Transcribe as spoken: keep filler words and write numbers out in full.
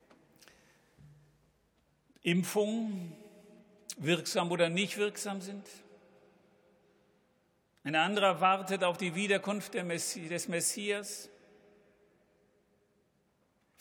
Impfungen wirksam oder nicht wirksam sind. Ein anderer wartet auf die Wiederkunft des Messias.